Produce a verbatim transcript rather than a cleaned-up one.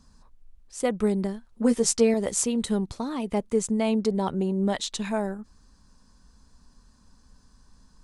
said Brenda, with a stare that seemed to imply that this name did not mean much to her.